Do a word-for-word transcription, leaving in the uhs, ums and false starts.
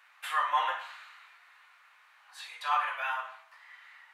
For a moment. So you're talking about